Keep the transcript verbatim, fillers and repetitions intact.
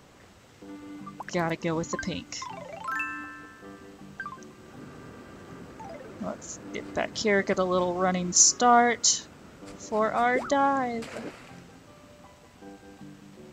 Gotta go with the pink. Let's get back here, get a little running start for our dive.